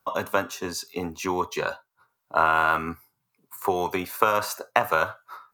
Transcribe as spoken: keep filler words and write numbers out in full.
Adventures in Georgia um, for the first ever